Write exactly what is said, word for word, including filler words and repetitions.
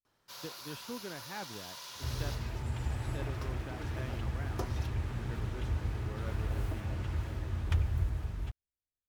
They're, they're still going to have that, except instead of those guys hanging around, they're going to risk it for wherever they're being